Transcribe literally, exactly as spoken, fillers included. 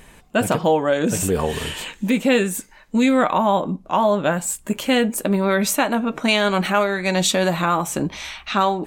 That's that a could, whole rose. That can be a whole rose. Because we were all, all of us, the kids, I mean, we were setting up a plan on how we were going to show the house and how